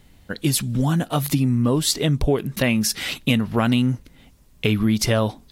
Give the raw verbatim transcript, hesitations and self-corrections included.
is one of the most important things in running a retail